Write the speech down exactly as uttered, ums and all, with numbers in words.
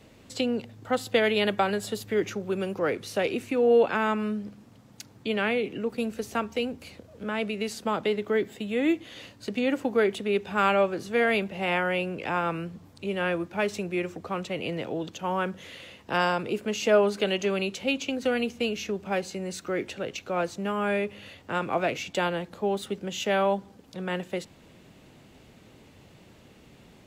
Prosperity and abundance for spiritual women groups. So if you're, um, you know, looking for something, maybe this might be the group for you. It's a beautiful group to be a part of. It's very empowering. Um, you know, we're posting beautiful content in there all the time. Um, if Michelle's going to do any teachings or anything, she'll post in this group to let you guys know. Um, I've actually done a course with Michelle and manifest.